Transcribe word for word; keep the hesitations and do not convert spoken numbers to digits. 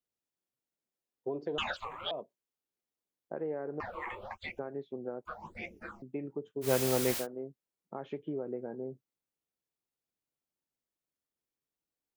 कौन से गाने सुन रहे हो आप? अरे यार मैं गाने सुन रहा था, दिल को छू जाने वाले गाने, आशिकी वाले गाने।